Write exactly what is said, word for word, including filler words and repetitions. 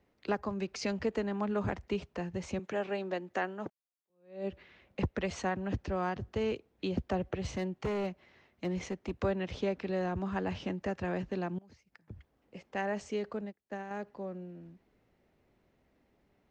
la convicción que tenemos los artistas de siempre reinventarnos, poder expresar nuestro arte y estar presente en ese tipo de energía que le damos a la gente a través de la música. Estar así de conectada con,